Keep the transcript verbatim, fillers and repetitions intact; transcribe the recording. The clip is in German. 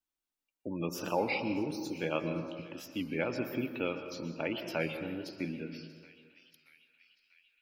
Um das Rauschen loszuwerden, gibt es diverse Filter zum Weichzeichnen des Bildes.